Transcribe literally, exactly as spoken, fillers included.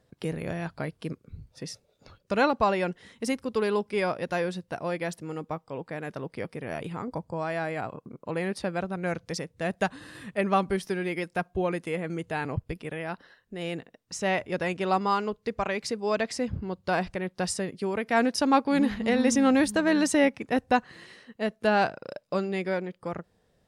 kirjoja kaikki, siis todella paljon. Ja sitten kun tuli lukio ja tajusin, että oikeasti mun on pakko lukea näitä lukiokirjoja ihan koko ajan. Ja oli nyt sen verran nörtti sitten, että en vaan pystynyt liikittää puolitiehen mitään oppikirjaa. Niin se jotenkin lamaannutti pariksi vuodeksi, mutta ehkä nyt tässä juuri käynyt sama kuin mm-hmm. Elli sinun ystävällesi, että, että on niinku nyt kor-